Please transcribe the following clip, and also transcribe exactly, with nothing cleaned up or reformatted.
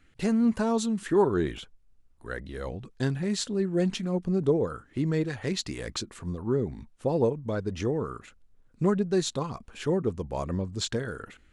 Ten thousand furies!" Greg yelled, and hastily wrenching open the door, he made a hasty exit from the room, followed by the jurors. Nor did they stop, short of the bottom of the stairs.